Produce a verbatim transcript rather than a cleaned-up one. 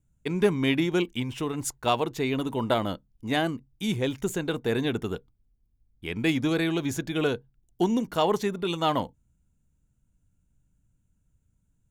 എന്റെ മെഡിവെൽ insurance cover ചെയ്യണത് കൊണ്ടാണ് ഞാൻ ഈ ഹെൽത്ത് സെന്റർ തിരഞ്ഞെടുത്തത്. എന്റെ ഇതുവരെയുള്ള വിസിറ്റുകള് ഒന്നും കവർ ചെയ്തിട്ടില്ലെന്നാണോ?